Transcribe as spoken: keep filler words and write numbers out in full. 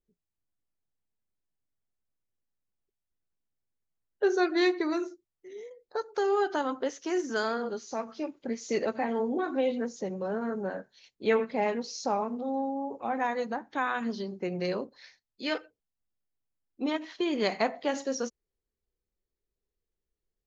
Eu sabia que você. Eu tô, eu tava pesquisando, só que eu preciso, eu quero uma vez na semana e eu quero só no horário da tarde, entendeu? E eu, minha filha, é porque as pessoas